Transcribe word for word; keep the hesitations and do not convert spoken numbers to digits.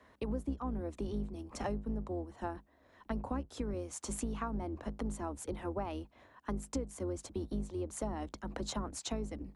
It was the honour of the evening to open the ball with her, and quite curious to see how men put themselves in her way, and stood so as to be easily observed and perchance chosen.